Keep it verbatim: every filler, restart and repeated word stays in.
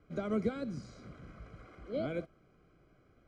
Dabbercads? Yeah.